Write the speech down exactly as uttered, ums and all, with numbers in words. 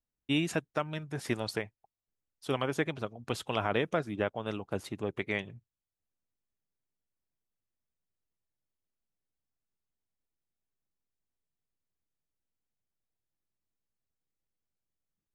Y exactamente, sí, no sé. Solamente sé que empezó con, pues, con las arepas y ya con el localcito de pequeño.